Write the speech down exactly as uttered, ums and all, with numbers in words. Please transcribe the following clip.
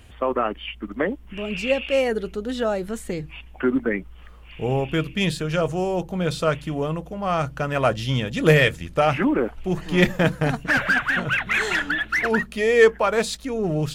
Saudades, tudo bem? Bom dia, Pedro, tudo jóia, e você? Tudo bem. Ô, Pedro Pince, eu já vou começar aqui o ano com uma caneladinha de leve, tá? Jura? Porque, Porque parece que o